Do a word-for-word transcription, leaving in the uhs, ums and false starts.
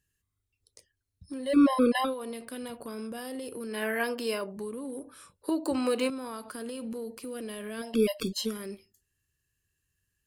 Mlima unaoonekana kwa mbali una rangi ya buluu, huku mlima wa karibu ukiwa na rangi ya kijani.